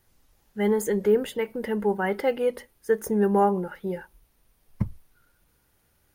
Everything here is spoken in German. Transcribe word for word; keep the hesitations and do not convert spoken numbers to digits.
Wenn es in dem Schneckentempo weitergeht, sitzen wir morgen noch hier.